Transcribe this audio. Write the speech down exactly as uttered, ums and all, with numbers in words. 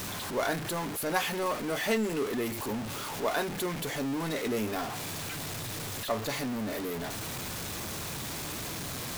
وأنتم فنحن نحن إليكم وأنتم تحنون إلينا أو تحنون إلينا.